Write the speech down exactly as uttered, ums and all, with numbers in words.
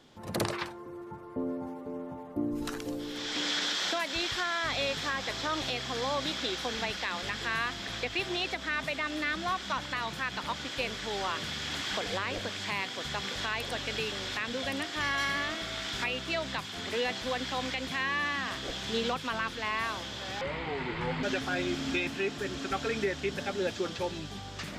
สวัสดีค่ะเอค่ะจากช่องเอทาโร่วิถีคนวัยเก่านะคะเดี๋ยวคลิปนี้จะพาไปดำน้ำรอบเกาะเต่าค่ะกับออกซิเจนทัวร์กดไลค์กดแชร์กดซับสไครบ์กดกระดิ่งตามดูกันนะคะไปเที่ยวกับเรือชวนชมกันค่ะมีรถมารับแล้วเราจะไปเดย์ทริปเป็น snorkeling day trip นะครับเรือชวนชม